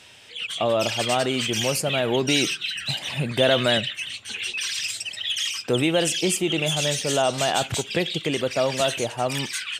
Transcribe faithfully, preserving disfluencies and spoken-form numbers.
और हमारी जो मौसम है वो भी गर्म है। तो व्यूअर्स, इस वीडियो में हम इंशाल्लाह मैं आपको प्रैक्टिकली बताऊंगा कि हम